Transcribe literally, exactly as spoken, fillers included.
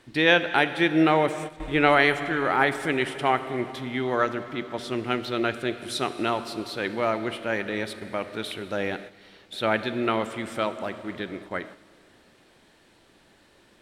Dad, I didn't know if, you know, after I finish talking to you or other people, sometimes then I think of something else and say, well, I wished I had asked about this or that. So I didn't know if you felt like we didn't quite